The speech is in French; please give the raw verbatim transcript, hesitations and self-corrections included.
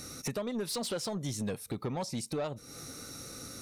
C'est en mille neuf cent soixante-dix-neuf que commence l'histoire